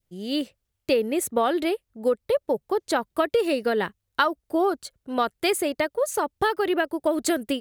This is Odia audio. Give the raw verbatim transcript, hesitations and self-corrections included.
ଇଃ! ଟେନିସ୍ ବଲ୍‌ରେ ଗୋଟେ ପୋକ ଚକଟି ହେଇଗଲା, ଆଉ କୋଚ୍ ମତେ ସେଇଟାକୁ ସଫା କରିବାକୁ କହୁଛନ୍ତି!